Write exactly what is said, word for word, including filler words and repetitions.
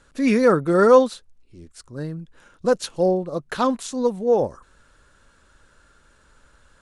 "See here, girls," he exclaimed, "let's hold a council of war."